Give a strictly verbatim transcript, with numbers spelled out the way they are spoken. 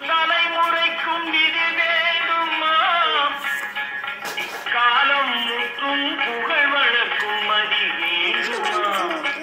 தலைமுறைக்கும் இது வேண்டுமா காலம் முற்றும் புகழ் வழக்கும் மதி வேண்டுமா